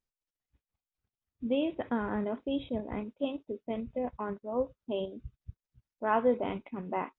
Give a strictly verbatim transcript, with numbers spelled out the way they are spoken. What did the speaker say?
These are unofficial and tend to center on role-playing rather than combat.